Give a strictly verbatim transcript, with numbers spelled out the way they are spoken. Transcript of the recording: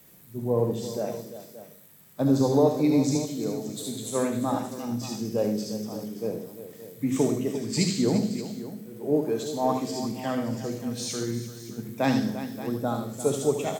the world is today. And there's a lot in Ezekiel that speaks very much into the days and times there. Before we get to Ezekiel, August, Mark is going to be carrying on taking us through the book of Daniel. We've done the first four chapters.